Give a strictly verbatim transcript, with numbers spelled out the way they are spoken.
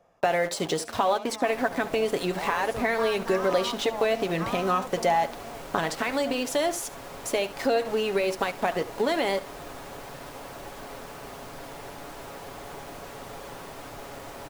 better to just call up these credit card companies that you've had apparently a good relationship with, you've been paying off the debt on a timely basis, say, could we raise my credit limit